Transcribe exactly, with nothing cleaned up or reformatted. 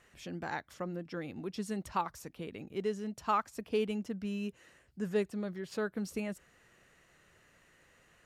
back from the dream, which is intoxicating. It is intoxicating to be the victim of your circumstance.